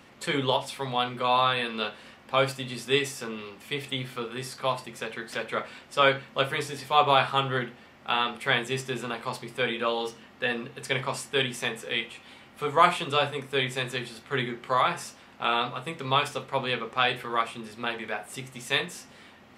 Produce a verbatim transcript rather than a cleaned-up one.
two lots from one guy, and the postage is this, and fifty for this cost, et cetera, et cetera. So, like for instance, if I buy one hundred um, transistors and they cost me thirty dollars, then it's going to cost thirty cents each. For Russians, I think thirty cents each is a pretty good price. Um, I think the most I've probably ever paid for Russians is maybe about sixty cents.